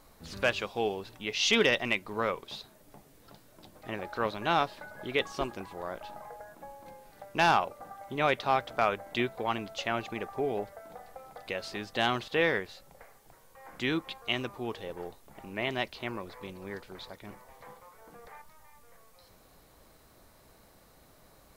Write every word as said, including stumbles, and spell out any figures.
special holes. You shoot it and it grows. And if it grows enough, you get something for it. Now, you know I talked about Duke wanting to challenge me to pool. Guess who's downstairs? Duke and the pool table. And man, that camera was being weird for a second.